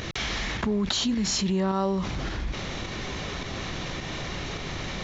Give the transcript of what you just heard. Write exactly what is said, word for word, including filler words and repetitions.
паутина сериал